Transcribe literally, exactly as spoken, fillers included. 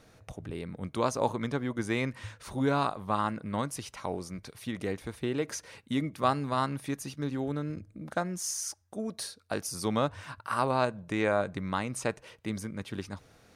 Problem. Und du hast auch im Interview gesehen, früher waren neunzigtausend viel Geld für Felix. Irgendwann waren vierzig Millionen ganz gut als Summe. Aber der, dem Mindset, dem sind natürlich nach